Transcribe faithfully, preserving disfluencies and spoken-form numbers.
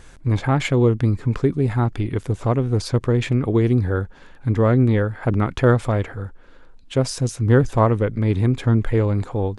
Natasha would have been completely happy if the thought of the separation awaiting her and drawing near had not terrified her, just as the mere thought of it made him turn pale and cold.